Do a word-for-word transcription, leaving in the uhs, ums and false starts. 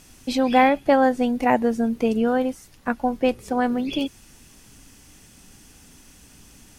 julgar pelas entradas anteriores, a competição é muito